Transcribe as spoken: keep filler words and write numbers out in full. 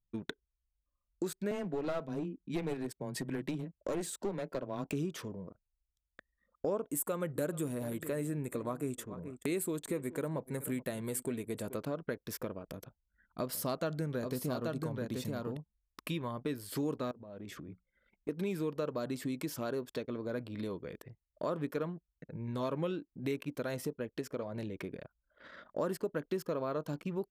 उसने बोला भाई ये मेरी रिस्पॉन्सिबिलिटी है और इसको मैं करवा के ही छोड़ूंगा और इसका मैं डर जो है हाइट का इसे निकलवा के ही छोड़ूंगा। ये सोच के विक्रम अपने फ्री टाइम में इसको लेके जाता था और प्रैक्टिस करवाता था। अब सात आठ दिन रहते थे सात आठ दिन रहते थे आरो कि वहाँ पे जोरदार बारिश हुई। इतनी जोरदार बारिश हुई कि सारे ऑब्स्टेकल वगैरह गीले हो गए थे और विक्रम नॉर्मल डे की तरह इसे प्रैक्टिस करवाने लेके गया और इसको प्रैक्टिस करवा रहा था कि वो